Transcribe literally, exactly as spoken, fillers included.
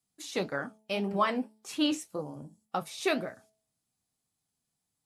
sugar and one teaspoon of sugar.